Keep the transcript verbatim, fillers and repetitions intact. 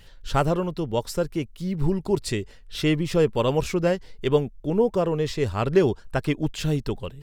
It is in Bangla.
সাধারণত বক্সারকে কী ভুল করছে সে বিষয়ে পরামর্শ দেয় এবং কোনও কারণে সে হারলেও তাকে উৎসাহিত করে।